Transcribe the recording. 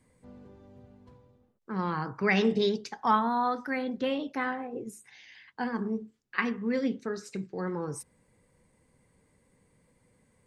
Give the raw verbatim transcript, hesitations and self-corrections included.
Oh, grand day to all, grand day, guys. Um, I really, first and foremost,